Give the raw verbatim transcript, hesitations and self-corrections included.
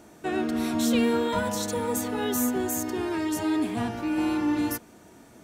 She watched as her sisters unhappy